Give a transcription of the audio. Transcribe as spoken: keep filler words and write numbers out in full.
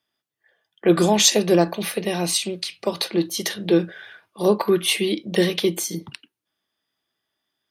Le grand chef de la confédération qui porte le titre de Rokoutuy Dreketi.